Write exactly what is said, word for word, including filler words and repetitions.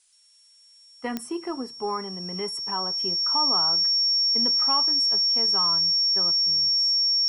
Danseco was born in the municipality of Calauag in the province of Quezon, Philippines.